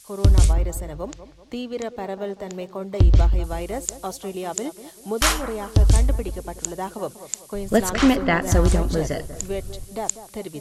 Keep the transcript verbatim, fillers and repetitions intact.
Corona virus எனவும் தீவிர பரவல் தன்மை கொண்ட இவ்வகை வைரஸ் ஆஸ்திரேலியாவில் முதல் முறையாக கண்டுபிடிக்கப்பட்டுள்ளதாகவும் குயின்ஸ்லாந்து தெரிவித்தார்.